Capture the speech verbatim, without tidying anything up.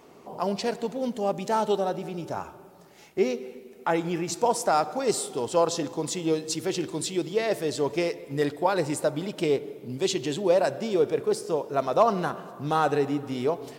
a un certo punto abitato dalla divinità. E in risposta a questo sorse il consiglio, si fece il consiglio di Efeso, che, nel quale si stabilì che invece Gesù era Dio e per questo la Madonna, madre di Dio,